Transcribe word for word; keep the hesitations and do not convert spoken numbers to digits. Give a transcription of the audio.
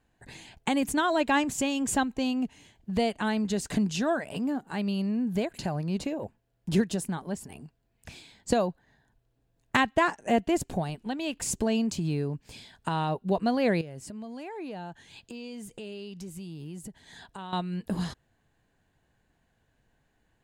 And it's not like I'm saying something that I'm just conjuring. I mean, they're telling you too. You're just not listening. So at that, at this point, let me explain to you uh, what malaria is. So malaria is a disease. Um,